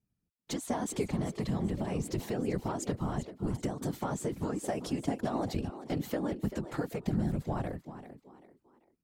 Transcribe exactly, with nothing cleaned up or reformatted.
Just ask your connected home device to fill your pasta pot with Delta Faucet Voice I Q technology and fill it with the perfect amount of water.